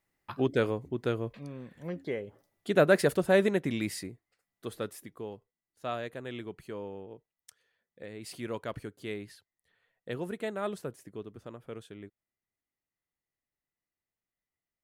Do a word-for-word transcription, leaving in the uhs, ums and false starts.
Ούτε εγώ, ούτε εγώ. Mm, okay. Κοίτα, εντάξει, αυτό θα έδινε τη λύση, το στατιστικό. Θα έκανε λίγο πιο ε, ισχυρό κάποιο case. Εγώ βρήκα ένα άλλο στατιστικό το οποίο θα αναφέρω σε λίγο.